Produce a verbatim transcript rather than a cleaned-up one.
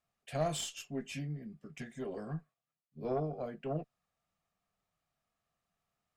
Task switching in particular, though I don't